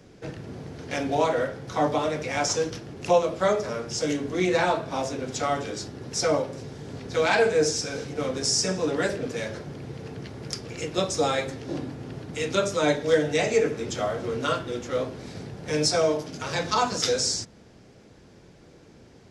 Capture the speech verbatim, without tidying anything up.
and water, carbonic acid, full of protons, so you breathe out positive charges. So, so out of this, uh, you know, this simple arithmetic, it looks like it looks like we're negatively charged, we're not neutral, and so a hypothesis